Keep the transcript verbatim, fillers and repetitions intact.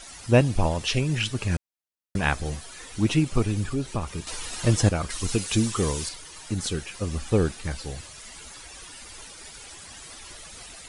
Then Paul changed the candle for an apple, which he put into his pocket, and set out with the two girls in search of the third castle.